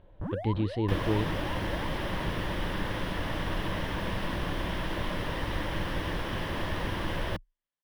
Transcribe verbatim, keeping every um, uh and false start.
But did you see the tweet?